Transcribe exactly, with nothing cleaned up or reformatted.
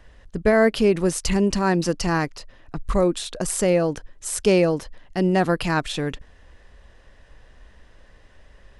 The barricade was ten times attacked, approached, assailed, scaled, and never captured.